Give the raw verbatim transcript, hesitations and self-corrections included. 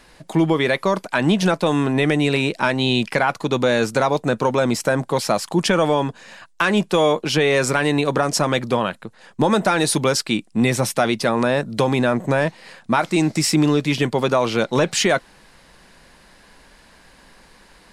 klubový rekord a nič na tom nemenili ani krátkodobé zdravotné problémy Stamkosa s Kučerovom, ani to, že je zranený obranca McDonagh. Momentálne sú blesky nezastaviteľné, dominantné. Martin, ty si minulý týždeň povedal, že lepšie